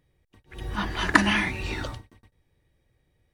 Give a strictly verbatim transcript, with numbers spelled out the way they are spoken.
I'm not gonna hurt you.